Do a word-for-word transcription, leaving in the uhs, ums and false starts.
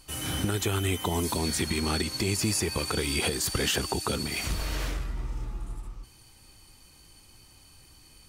न जाने कौन कौन सी बीमारी तेजी से पक रही है इस प्रेशर कुकर में।